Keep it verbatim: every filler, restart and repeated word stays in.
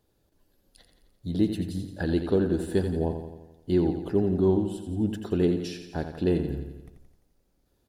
Il étudie à l'école de Fermoy et au Clongowes Wood College à Clane.